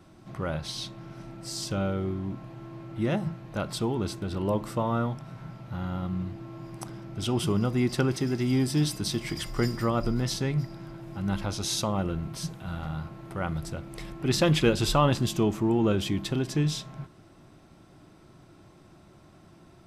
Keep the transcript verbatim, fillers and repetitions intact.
press. So yeah, that's all. There's, there's a log file. Um, there's also another utility that he uses, the Citrix print driver missing, and that has a silent uh, parameter. But essentially that's a silent install for all those utilities.